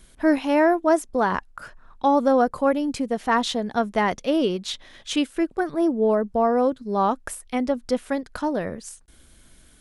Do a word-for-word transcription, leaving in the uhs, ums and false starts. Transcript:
Her hair was black, although according to the fashion of that age, she frequently wore borrowed locks and of different colors.